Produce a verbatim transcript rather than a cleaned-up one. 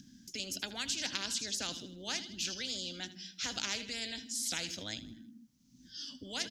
things, I want you to ask yourself, what dream have I been stifling? What